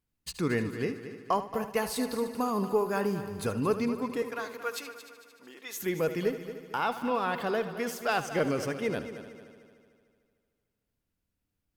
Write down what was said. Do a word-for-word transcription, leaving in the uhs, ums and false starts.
स्टुडेन्टले अप्रत्याशित रूपमा उनको अगाडि जन्मदिनको केक राखेपछि मेरी श्रीमतीले आफ्नो आँखालाई विश्वास गर्न सकिनन्।